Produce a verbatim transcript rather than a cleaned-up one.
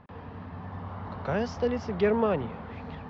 Какая столица Германии?